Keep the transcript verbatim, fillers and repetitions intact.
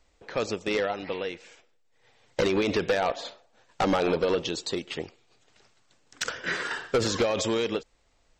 because of their unbelief. And he went about among the villagers teaching. This is God's word. Let's